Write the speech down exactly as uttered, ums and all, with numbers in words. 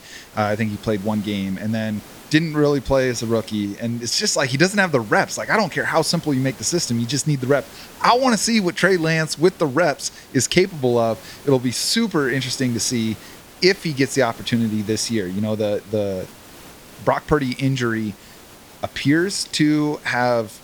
Uh, I think he played one game and then didn't really play as a rookie. And it's just like he doesn't have the reps. Like, I don't care how simple you make the system. You just need the reps. I want to see what Trey Lance with the reps is capable of. It'll be super interesting to see if he gets the opportunity this year. You know, the the Brock Purdy injury appears to have